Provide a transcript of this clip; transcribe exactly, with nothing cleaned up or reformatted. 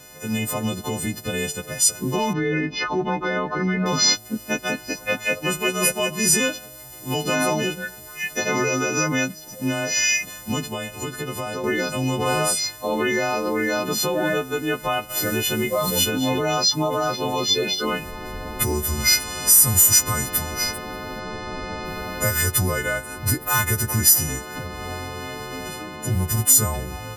Nem forma de convite para esta peça. Bom dia, desculpa quem é o criminoso. Mas depois não se pode dizer. Voltei ao mesmo. É verdadeiramente. Mas... Muito bem, Rui de Carvalho. Obrigado. Um abraço. Obrigado, obrigado. Saúde da minha parte. Senhores amigos, um abraço, um abraço a vocês também. Todos são suspeitos. A Ratoeira, de Agatha Christie. Uma produção